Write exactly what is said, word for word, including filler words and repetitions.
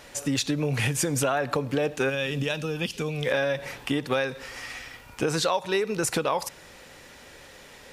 Die Stimmung jetzt im Saal komplett äh, in die andere Richtung äh, geht, weil das ist auch Leben, das gehört auch